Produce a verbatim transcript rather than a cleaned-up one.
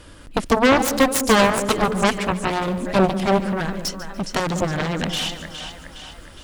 If the world stood still, it would retrograde and become corrupt, if that is not Irish.